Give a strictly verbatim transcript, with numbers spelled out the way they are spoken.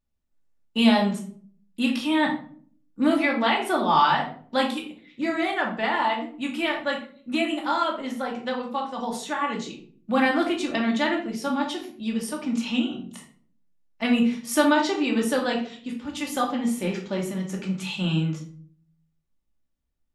and you can't move your legs a lot. Like you, you're in a bed. You can't like getting up is like that would fuck the whole strategy. When I look at you energetically, so much of you is so contained. I mean, so much of you is so like you've put yourself in a safe place and it's a contained